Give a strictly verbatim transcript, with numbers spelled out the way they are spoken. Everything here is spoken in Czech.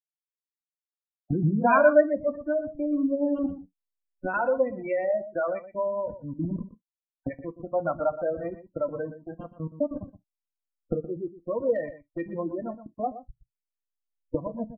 Zároveň je podstatný, zároveň je daleko víc, jako třeba nabratelný zpravodajskéma průzkumy. Protože člověk, který ho jenom platí, toho nechce.